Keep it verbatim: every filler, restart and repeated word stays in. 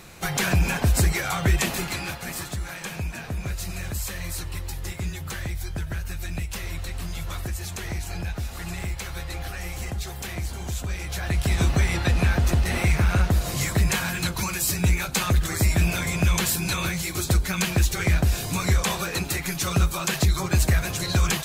Coming destroy ya, mow you over and take control of all that you hold and scavenge, reload it,